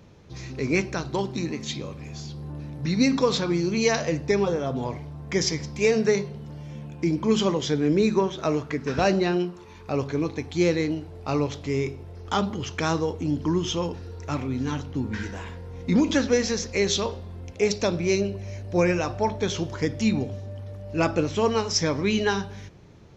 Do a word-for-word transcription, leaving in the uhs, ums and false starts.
en estas dos direcciones. Vivir con sabiduría el tema del amor, que se extiende incluso a los enemigos, a los que te dañan, a los que no te quieren, a los que han buscado incluso arruinar tu vida. Y muchas veces eso es también por el aporte subjetivo. La persona se arruina